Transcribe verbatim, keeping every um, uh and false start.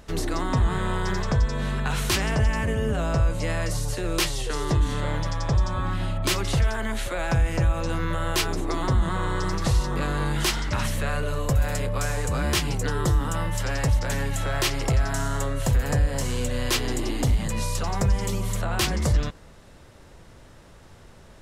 It's gone. I fell out of love, yeah, it's too strong. You're trying to right all of my wrongs, yeah. I fell away, wait, wait, now I'm fade, fade, fade, yeah, I'm fading. There's so many thoughts in